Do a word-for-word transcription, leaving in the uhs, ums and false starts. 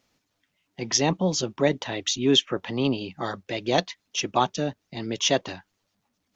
Examples of bread types used for panini are baguette, ciabatta, and michetta.